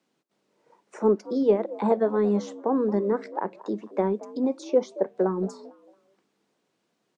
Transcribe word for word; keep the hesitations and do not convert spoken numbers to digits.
Fan 't jier hawwe wy in spannende nachtaktiviteit yn it tsjuster pland.